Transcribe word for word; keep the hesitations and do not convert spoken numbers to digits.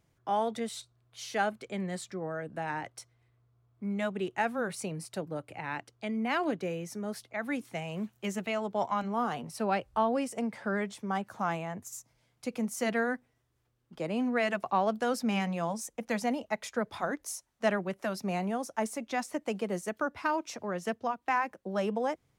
all just shoved in this drawer that nobody ever seems to look at. And nowadays, most everything is available online. So I always encourage my clients to consider getting rid of all of those manuals. If there's any extra parts that are with those manuals, I suggest that they get a zipper pouch or a Ziploc bag, label it,